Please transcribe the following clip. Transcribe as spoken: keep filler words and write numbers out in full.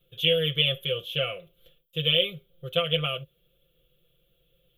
The Jerry Banfield Show. Today, we're talking about